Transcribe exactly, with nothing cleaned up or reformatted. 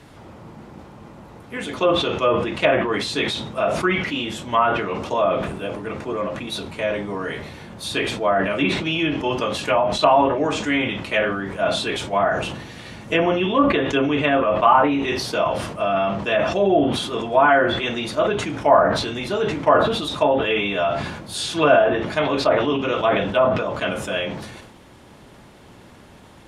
Here's a close-up of the Category six uh, three-piece modular plug that we're going to put on a piece of Category six wire. Now these can be used both on solid or stranded Category uh, six wires. And when you look at them, we have a body itself um, that holds the wires in these other two parts. And these other two parts, this is called a uh, sled. It kind of looks like a little bit of like a dumbbell kind of thing.